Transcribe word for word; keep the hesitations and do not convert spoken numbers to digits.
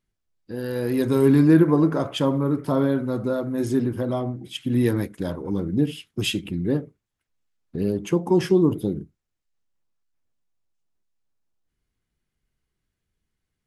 Ee, ya da öğleleri balık, akşamları tavernada mezeli falan içkili yemekler olabilir bu şekilde. Ee, çok hoş olur tabii.